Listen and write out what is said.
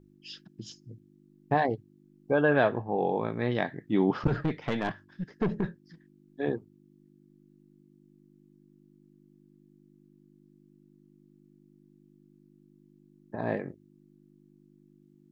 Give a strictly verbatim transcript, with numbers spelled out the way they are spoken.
ใช่ก็เลยแบบโอ้โหไม่อยากอยู่ใครนะเออใช่